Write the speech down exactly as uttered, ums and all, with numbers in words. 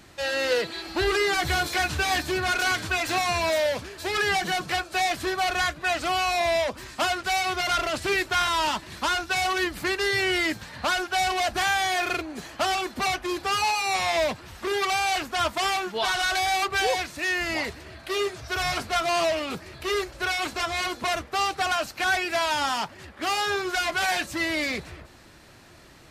Volia que el cantéssim a RAC més u! Volia que el cantéssim a RAC més u! El Déu de la Rosita! El Déu infinit! El Déu etern! El petitó! Golers de falta Buah. de Leo Messi! Buah. Quin tros de gol! Quin tros de gol per tota l'escaire! Gol de Messi!